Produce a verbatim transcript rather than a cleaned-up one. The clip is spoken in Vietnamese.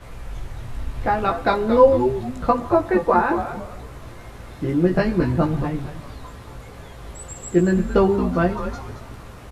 Càng đọc càng ngu, không có kết quả. Chị mới thấy mình không hay. Cho nên tu phải